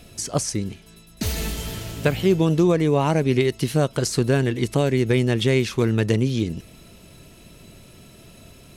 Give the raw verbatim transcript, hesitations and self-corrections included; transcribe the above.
الصيني. ترحيب دولي وعربي لاتفاق السودان الإطاري بين الجيش والمدنيين.